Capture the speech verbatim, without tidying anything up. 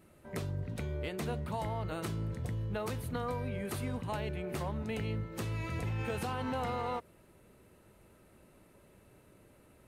In the corner, no, it's no use you hiding from me, 'cause I know